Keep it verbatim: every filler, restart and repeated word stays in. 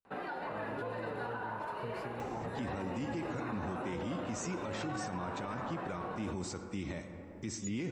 कि हल्दी के खत्म होते ही किसी अशुभ समाचार की प्राप्ति हो सकती है, इसलिए